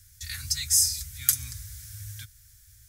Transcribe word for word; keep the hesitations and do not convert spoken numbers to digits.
antics you